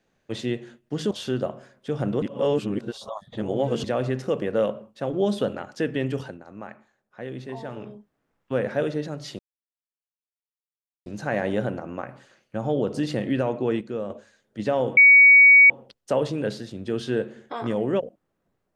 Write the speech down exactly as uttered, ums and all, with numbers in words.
东西不是吃的，就很多都属于是一些馍馍和水饺一些特别的，像莴笋呐、这边就很难买，还有一些像，哦，对，还有一些像芹菜呀、也很难买。然后我之前遇到过一个比较糟心的事情，就是牛嗯，肉。